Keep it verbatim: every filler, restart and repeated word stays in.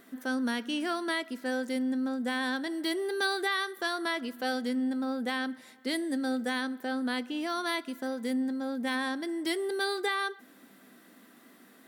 Fell Maggie, oh Maggie, fell in the mill dam, and in the mill dam fell Maggie, fell in the mill dam, in the mill dam fell Maggie, oh Maggie, fell in the mill dam, and in the mill dam.